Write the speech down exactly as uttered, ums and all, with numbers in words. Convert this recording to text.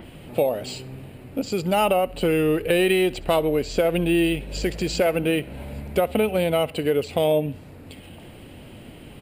for us. This is not up to eighty, it's probably seventy, sixty, seventy. Definitely enough to get us home.